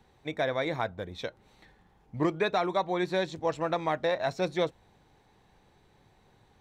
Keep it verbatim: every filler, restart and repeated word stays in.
ની કાર્યવાહી હાથ ધરી છે। મૃતદેહ તાલુકા પોલીસે પોસ્ટમોર્ટમ માટે એસએસજી